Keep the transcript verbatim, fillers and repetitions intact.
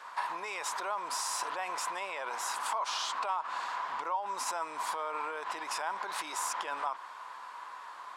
Nedströms längst ner, första bromsen för till exempel fisken.